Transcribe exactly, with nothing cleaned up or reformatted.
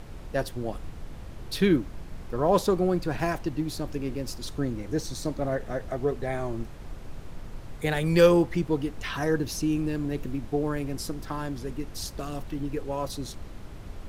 That's one. Two, they're also going to have to do something against the screen game. This is something I, I, I wrote down. And I know people get tired of seeing them. And they can be boring. And sometimes they get stuffed and you get losses.